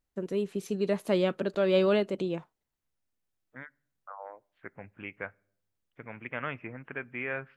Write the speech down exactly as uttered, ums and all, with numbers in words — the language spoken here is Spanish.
Bastante difícil ir hasta allá, pero todavía hay boletería. Mm, No, se complica. Se complica, ¿no? Y si es en tres días,